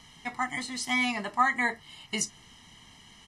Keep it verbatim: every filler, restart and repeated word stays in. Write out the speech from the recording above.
Your partners are saying, and the partner is